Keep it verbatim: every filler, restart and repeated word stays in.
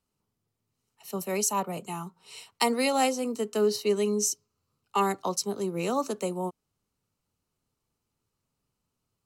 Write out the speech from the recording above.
I feel very sad right now. And realizing that those feelings aren't ultimately real, that they won't